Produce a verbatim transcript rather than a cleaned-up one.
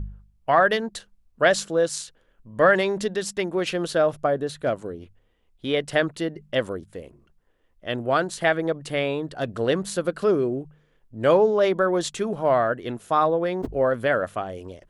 Ardent, restless, burning to distinguish himself by discovery, he attempted everything, and once having obtained a glimpse of a clue, no labor was too hard in following or verifying it.